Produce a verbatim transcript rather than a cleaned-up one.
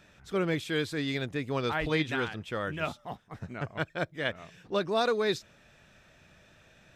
Just want to make sure so you're going to take one of those I plagiarism charges. No, no. Okay. No. Look, a lot of ways.